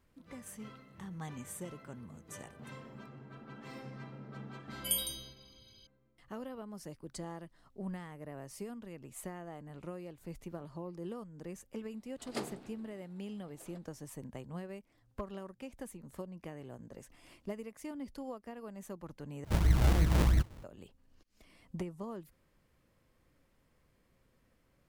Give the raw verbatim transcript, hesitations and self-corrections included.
Casi Amanecer con Mozart. Ahora vamos a escuchar una grabación realizada en el Royal Festival Hall de Londres el veintiocho de septiembre de mil novecientos sesenta y nueve por la Orquesta Sinfónica de Londres. La dirección estuvo a cargo en esa oportunidad de Wolf.